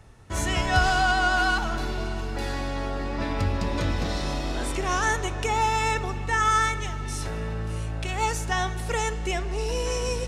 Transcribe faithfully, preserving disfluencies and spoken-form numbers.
Señor, más grande que montañas que están frente a mí.